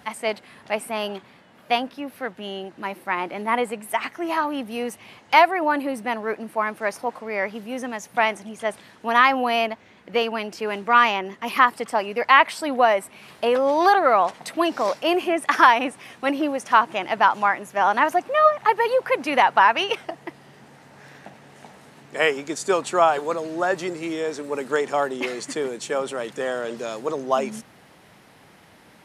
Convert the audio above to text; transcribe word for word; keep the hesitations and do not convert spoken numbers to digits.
message by saying, thank you for being my friend. And that is exactly how he views everyone who's been rooting for him for his whole career. He views them as friends, and he says, when I win, they win too. And Brian, I have to tell you, there actually was a literal twinkle in his eyes when he was talking about Martinsville. And I was like, no, I bet you could do that, Bobby. Hey, he could still try. What a legend he is, and what a great heart he is, too. It shows right there, and uh, what a life.